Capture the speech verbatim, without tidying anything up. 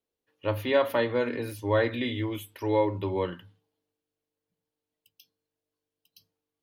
Raffia fiber is widely used throughout the world.